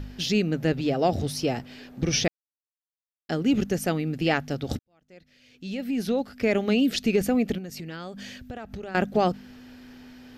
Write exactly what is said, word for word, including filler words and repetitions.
regime da Bielorrússia. Bruxelas a libertação imediata do repórter e avisou que quer uma investigação internacional para apurar qual